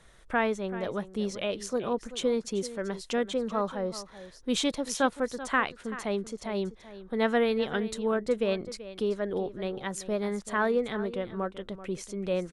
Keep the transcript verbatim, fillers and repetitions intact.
surprising that with these excellent opportunities for misjudging Hull House, we should have suffered attack from time to time whenever any untoward event gave an opening, as when an Italian immigrant murdered a priest in Denver.